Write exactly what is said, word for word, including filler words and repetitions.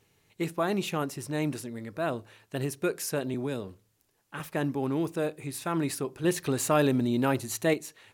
If by any chance his name doesn't ring a bell, then his book certainly will. Afghan-born author whose family sought political asylum in the United States